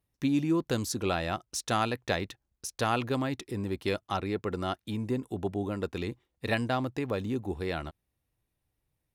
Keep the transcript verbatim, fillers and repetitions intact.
പീലിയോതെംസുകളായ stalactite, stalagmite എന്നിവയ്ക്ക് അറിയപ്പെടുന്ന Indian ഉപഭൂഖണ്ഡത്തിലെ രണ്ടാമത്തെ വലിയ ഗുഹയാണ്.